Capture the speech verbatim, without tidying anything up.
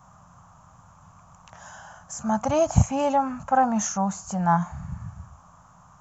смотреть фильм про мишустина